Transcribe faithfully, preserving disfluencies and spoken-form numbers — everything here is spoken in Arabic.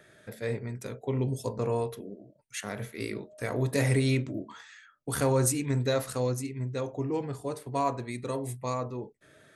فاهم انت، كله مخدرات ومش عارف ايه وبتاع وتهريب و... وخوازيق من ده في خوازيق من ده، وكلهم اخوات في بعض بيضربوا في بعض.